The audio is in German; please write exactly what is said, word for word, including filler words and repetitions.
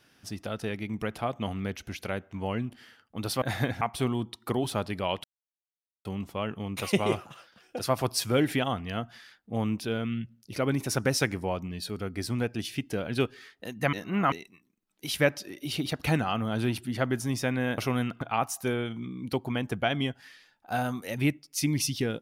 sich da hat er ja gegen Bret Hart noch ein Match bestreiten wollen. Und das war ein absolut großartiger Autounfall. Und das war, das war vor zwölf Jahren, ja. Und ähm, ich glaube nicht, dass er besser geworden ist oder gesundheitlich fitter. Also, der, na, ich werde, ich, ich habe keine Ahnung. Also, ich, ich habe jetzt nicht seine schon Arztdokumente bei mir. Ähm, er wird ziemlich sicher